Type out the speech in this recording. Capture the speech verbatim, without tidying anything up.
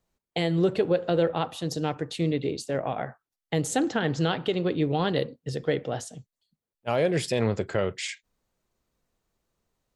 and look at what other options and opportunities there are. And sometimes not getting what you wanted is a great blessing. Now, I understand with a coach,